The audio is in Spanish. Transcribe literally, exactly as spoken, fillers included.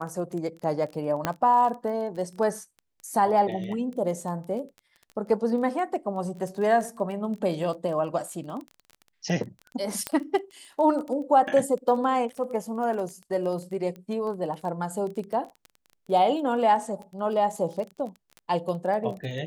farmacéutica ya quería una parte, después sale algo Ok. muy interesante, porque pues imagínate como si te estuvieras comiendo un peyote o algo así, ¿no? Sí, Es, un, un cuate se toma eso, que es uno de los, de los directivos de la farmacéutica, y a él no le hace, no le hace efecto, al contrario, ok.